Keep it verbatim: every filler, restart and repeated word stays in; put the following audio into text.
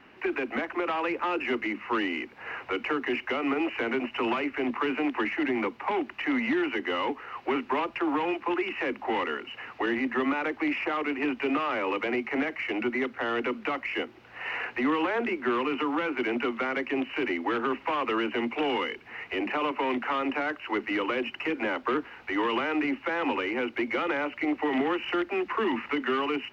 that Mehmet Ali Agca be freed. The Turkish gunman, sentenced to life in prison for shooting the Pope two years ago, was brought to Rome police headquarters, where he dramatically shouted his denial of any connection to the apparent abduction. The Orlandi girl is a resident of Vatican City, where her father is employed. In telephone contacts with the alleged kidnapper, the Orlandi family has begun asking for more certain proof the girl is